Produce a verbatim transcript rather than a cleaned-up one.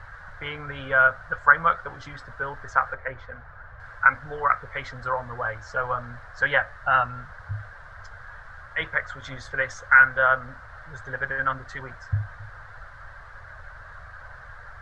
being the uh, the framework that was used to build this application, and more applications are on the way. So um, so yeah, um, Apex was used for this and um, was delivered in under two weeks.